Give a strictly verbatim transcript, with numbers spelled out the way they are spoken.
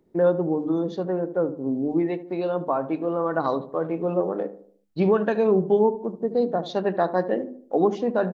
মানে হয়তো বন্ধুদের সাথে একটা মুভি দেখতে গেলাম, পার্টি করলাম, একটা হাউস পার্টি করলাম, মানে জীবনটাকে আমি উপভোগ করতে চাই, তার সাথে টাকা চাই। অবশ্যই তার